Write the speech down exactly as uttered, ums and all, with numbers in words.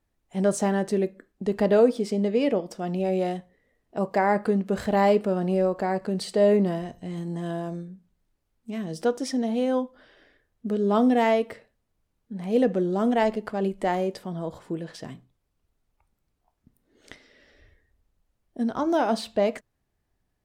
En dat zijn natuurlijk de cadeautjes in de wereld, wanneer je elkaar kunt begrijpen, wanneer je elkaar kunt steunen. En um, ja, dus dat is een heel belangrijk, een hele belangrijke kwaliteit van hooggevoelig zijn. Een ander aspect